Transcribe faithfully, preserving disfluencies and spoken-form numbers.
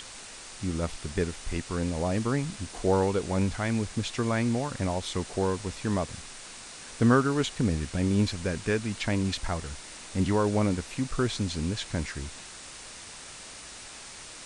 You left a bit of paper in the library. You quarreled at one time with Mister Langmore and also quarreled with your mother. The murder was committed by means of that deadly Chinese powder, and you are one of the few persons in this country